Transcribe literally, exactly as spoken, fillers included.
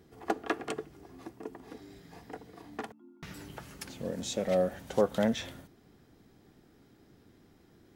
So we're going to set our torque wrench.